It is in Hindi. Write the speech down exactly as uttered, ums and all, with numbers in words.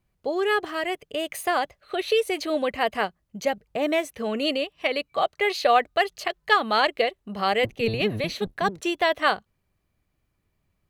पूरा भारत एक साथ खुशी से झूम उठा था जब एम एस धोनी ने हेलीकॉप्टर शॉट पर छक्का मारकर भारत के लिए विश्व कप जीता था।